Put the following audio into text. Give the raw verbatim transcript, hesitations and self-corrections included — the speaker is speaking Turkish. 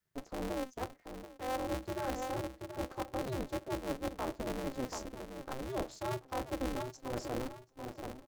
Yatağında olacak. Eğer oraya girersen kapı gelecek, orada bir fark edebileceksin. Yani yoksa arka dünden sana sana.